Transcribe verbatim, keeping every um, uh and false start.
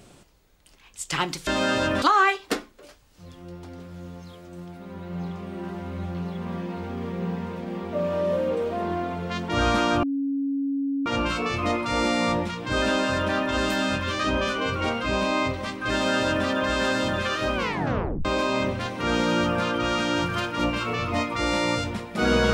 It's time to fly.